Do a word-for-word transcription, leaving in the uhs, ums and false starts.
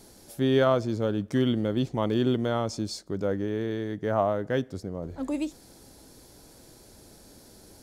ja siis oli külm ja vihmane ilm ja siis kuidagi keha käitus niimoodi.